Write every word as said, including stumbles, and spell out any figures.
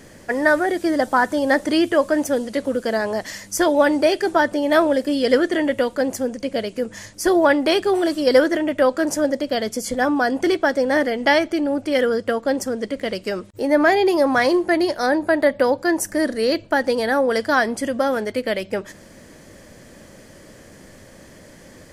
One ஹவருக்கு இதில் பார்த்தீங்கன்னா த்ரீ டோக்கன்ஸ் வந்துட்டு கொடுக்குறாங்க. ஸோ ஒன் டேக்கு பார்த்தீங்கன்னா உங்களுக்கு எழுபத்தி ரெண்டு டோக்கன்ஸ் வந்துட்டு கிடைக்கும். ஸோ ஒன் டேக்கு உங்களுக்கு எழுபத்தி ரெண்டு டோக்கன்ஸ் வந்துட்டு கிடைச்சிச்சுன்னா மந்த்லி பார்த்தீங்கன்னா ரெண்டாயிரத்தி நூற்றி அறுபது டோக்கன்ஸ் வந்துட்டு கிடைக்கும். இந்த மாதிரி நீங்கள் மைண்ட் பண்ணி ஏர்ன் பண்ணுற டோக்கன்ஸ்க்கு ரேட் பார்த்தீங்கன்னா உங்களுக்கு அஞ்சு ரூபாய் வந்துட்டு கிடைக்கும்.